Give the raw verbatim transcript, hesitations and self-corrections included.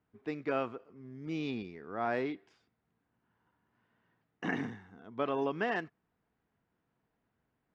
Think of me, right? But a lament